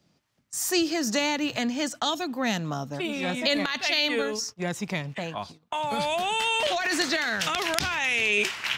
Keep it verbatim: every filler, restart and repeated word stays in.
see his daddy and his other grandmother yes, in my Thank chambers? You. Yes, he can. Thank oh. you. Oh! Court is adjourned. All right.